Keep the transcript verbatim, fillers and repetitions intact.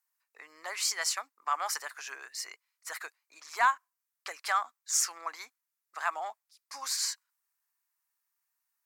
une hallucination, vraiment, c'est-à-dire que je, c'est, c'est-à-dire que il y a quelqu'un sous mon lit, vraiment, qui pousse